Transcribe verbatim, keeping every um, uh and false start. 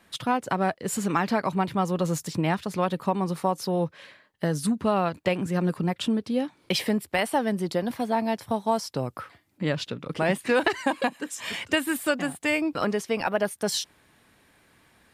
strahlst, aber ist es im Alltag auch manchmal so, dass es dich nervt, dass Leute kommen und sofort so äh, super denken, sie haben eine Connection mit dir? Ich find's besser, wenn sie Jennifer sagen als Frau Rostock. Ja, stimmt, okay. Weißt du? das, das ist so ja. das Ding. Und deswegen, aber das, das